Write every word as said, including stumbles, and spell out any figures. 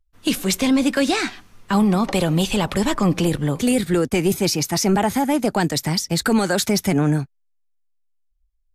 ¿Y fuiste al médico ya? Aún no, pero me hice la prueba con Clearblue. Clearblue te dice si estás embarazada y de cuánto estás. Es como dos test en uno.